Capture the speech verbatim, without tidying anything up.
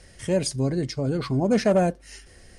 خرس وارد چادر شما بشود